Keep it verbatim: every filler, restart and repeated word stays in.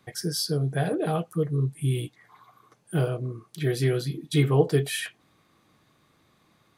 axis, so that output will be um, your zero G voltage